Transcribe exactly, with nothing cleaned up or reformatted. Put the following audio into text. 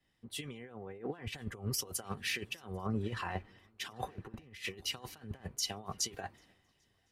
居民认为万善种所葬是战亡遗骸，常会不定时挑饭担前往祭拜。